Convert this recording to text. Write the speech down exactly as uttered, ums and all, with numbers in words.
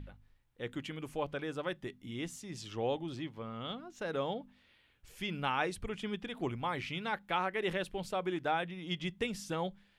é que o time do Fortaleza vai ter. E esses jogos, Ivan, serão finais para o time tricolor. Imagina a carga de responsabilidade e de tensão